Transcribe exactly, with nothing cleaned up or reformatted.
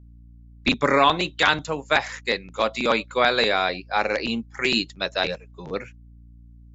Bu bron i gant o fechgyn godi o'u gwelyau ar yr un pryd, meddai'r gŵr.